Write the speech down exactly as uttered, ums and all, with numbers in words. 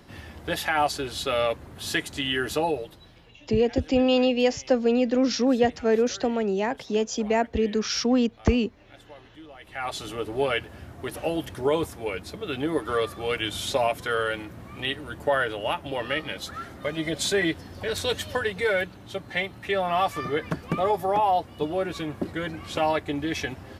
This house is uh, sixty years old. Ты это ты мне невеста, вы не дружу, я творю, что маньяк, я тебя придушу и ты. Houses with wood, with old growth wood. Some of the newer growth wood is softer and requires a lot more maintenance. But you can see this looks pretty good. Some paint peeling off of it, but overall the wood is in good, solid condition.